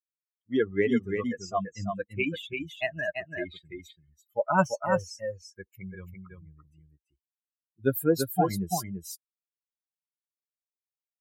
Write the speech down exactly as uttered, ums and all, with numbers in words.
we are ready, to, ready to look at some implications and applications for us, for us as, as the kingdom, kingdom community. The first, the first point, point is